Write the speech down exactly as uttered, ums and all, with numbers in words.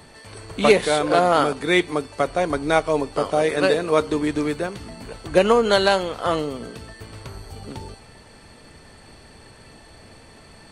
Yes. Pagka mag, uh, mag-rape, magpatay, magnakaw, magpatay, uh, and then what do we do with them? Ganun na lang ang